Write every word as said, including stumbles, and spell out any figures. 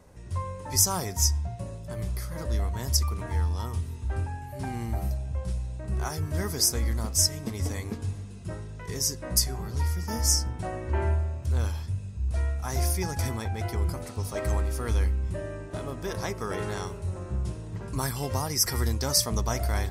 Besides, I'm incredibly romantic when we are alone. Hmm. I'm nervous that you're not saying anything. Is it too early for this? Ugh. I feel like I might make you uncomfortable if I go any further. I'm a bit hyper right now. My whole body's covered in dust from the bike ride.